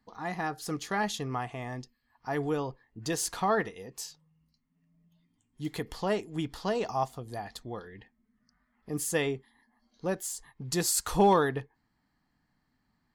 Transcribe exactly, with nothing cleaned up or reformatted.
I have some trash in my hand. I will discard it. You could play, we play off of that word and say, let's discord